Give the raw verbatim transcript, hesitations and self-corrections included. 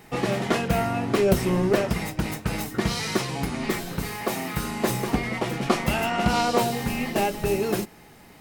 I don't need that daily.